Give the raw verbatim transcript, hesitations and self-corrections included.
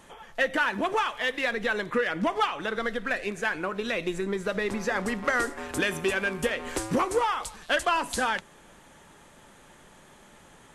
Hey, Kyle, wow, wow, hey, the other girl in crayon, wow, wow, let's go make it play. Inside, no delay, this is Mister Baby Jam, we burn, lesbian and gay. Wow, wow, hey, bastard.